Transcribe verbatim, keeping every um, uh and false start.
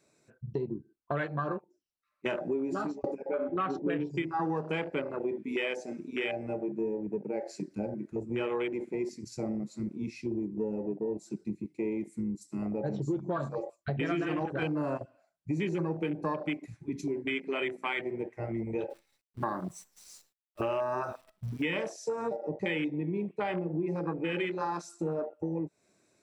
they do. All right, Mauro? Yeah, we will last, see what happens. Last we will see now what happened with B S and E N with the with the Brexit, eh? Because we are already facing some some issue with uh, with all certificates and standards. That's a good point. So this is an open uh, this is an open topic which will be clarified in the coming uh, months. Uh, yes. Uh, okay. In the meantime, we have a very last uh, poll